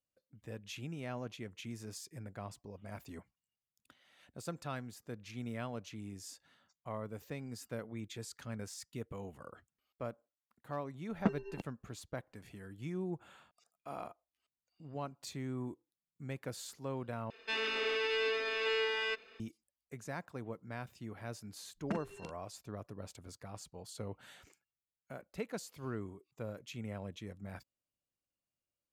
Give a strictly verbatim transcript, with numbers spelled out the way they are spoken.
the genealogy of Jesus in the Gospel of Matthew. Now, sometimes the genealogies are the things that we just kind of skip over. But, Carl, you have a different perspective here. You uh, want to make us slow down exactly what Matthew has in store for us throughout the rest of his Gospel. So uh, take us through the genealogy of Matthew.